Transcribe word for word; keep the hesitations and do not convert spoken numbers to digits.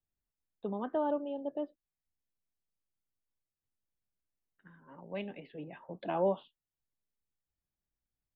¿Tu mamá te va a dar un millón de pesos? Ah, bueno, eso ya es otra voz.